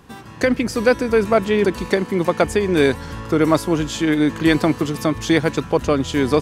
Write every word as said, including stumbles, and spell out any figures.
Kemping Sudety to jest bardziej taki kemping wakacyjny, który ma służyć klientom, którzy chcą przyjechać, odpocząć,